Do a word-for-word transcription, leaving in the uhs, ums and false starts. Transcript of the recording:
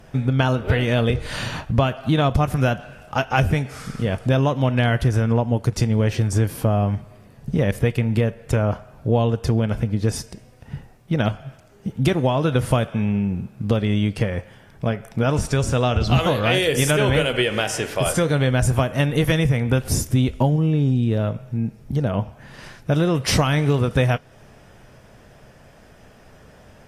the mallet pretty early. But, you know, apart from that, I, I think, yeah, there are a lot more narratives and a lot more continuations if, um, yeah, if they can get uh, Wilder to win. I think you just, you know, get Wilder to fight in bloody U K. Like, that'll still sell out as well, I mean, right? It's you know still I mean? going to be a massive fight. It's still going to be a massive fight. And if anything, that's the only, uh, you know, that little triangle that they have